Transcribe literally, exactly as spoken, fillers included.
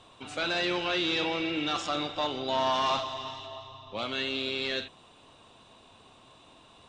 فليغيرن خلق الله ومن يت